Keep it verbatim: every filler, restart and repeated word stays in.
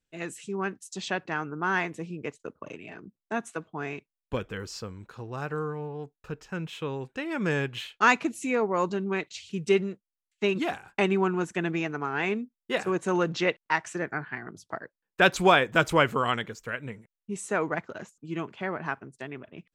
is he wants to shut down the mine so he can get to the palladium. That's the point. But there's some collateral potential damage. I could see a world in which he didn't think yeah. anyone was going to be in the mine. Yeah. So it's a legit accident on Hiram's part. That's why that's why Veronica's threatening. He's so reckless. You don't care what happens to anybody.